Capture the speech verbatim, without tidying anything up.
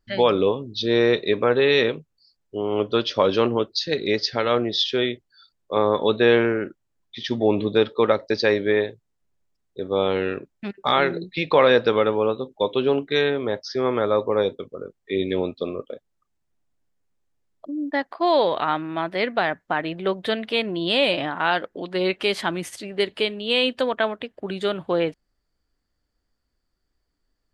তাই তো। বলো যে এবারে উম, তো ছজন হচ্ছে, এছাড়াও নিশ্চয়ই আহ, ওদের কিছু বন্ধুদেরকেও রাখতে চাইবে এবার। হুম আর হুম। কি করা যেতে পারে বলো তো, কতজনকে ম্যাক্সিমাম অ্যালাউ করা যেতে পারে এই নেমন্তন্নটায়? উম, দেখো, আমাদের বা- বাড়ির লোকজনকে নিয়ে আর ওদেরকে স্বামী স্ত্রীদেরকে নিয়েই তো মোটামুটি কুড়ি জন হয়ে